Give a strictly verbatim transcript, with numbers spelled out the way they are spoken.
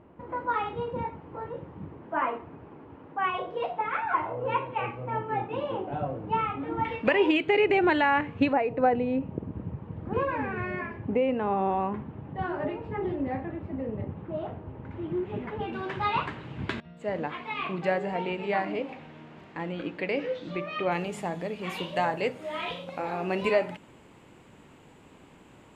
आता पाहिजे चेक करी पाय पाहिजे ता या ट्रॅक्टर मध्ये या मध्ये बरं ही तरी दे मला ही व्हाईट वाली दे ना रिक्षा देऊन दे ऑटो रिक्षा देऊन दे हे दोन गाड्या चला पूजा झालेली आहे आणि इकडे बिट्टू आणि सागर हे सुद्धा आलेत मंदिरात